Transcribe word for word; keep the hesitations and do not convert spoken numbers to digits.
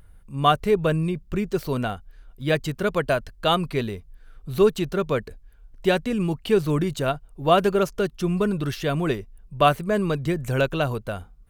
माथे बन्नी प्रीतसोना या चित्रपटात काम केले, जो चित्रपट त्यातील मुख्य जोडीच्या वादग्रस्त चुंबन दृश्यामुळे बातम्यांमध्ये झळकला होता.